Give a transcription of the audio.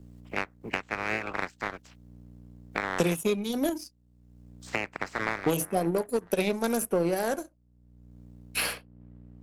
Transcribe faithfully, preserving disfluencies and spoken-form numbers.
Ya, ya te doy el restante. Pero... ¿Tres semanas? Sí, tres semanas. Pues está loco, ¿tres semanas todavía?